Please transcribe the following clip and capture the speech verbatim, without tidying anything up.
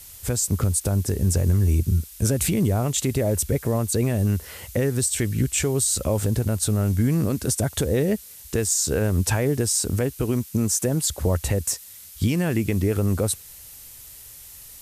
festen Konstante in seinem Leben. Seit vielen Jahren steht er als Background-Sänger in Elvis-Tribute-Shows auf internationalen Bühnen und ist aktuell des, äh, Teil des weltberühmten Stamps Quartet, jener legendären Gospel